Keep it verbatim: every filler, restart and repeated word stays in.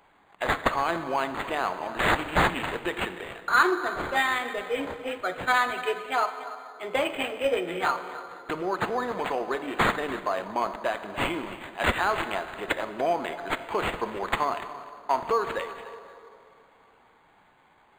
as time winds down on the C D C's eviction ban. I'm concerned that these people are trying to get help, and they can't get any help. The moratorium was already extended by a month back in June as housing advocates and lawmakers pushed for more time. On Thursday,